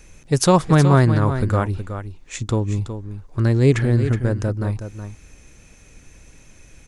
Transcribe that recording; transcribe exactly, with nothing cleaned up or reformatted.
It's off my mind now, Pegati, she told me, when I laid her in her bed that night.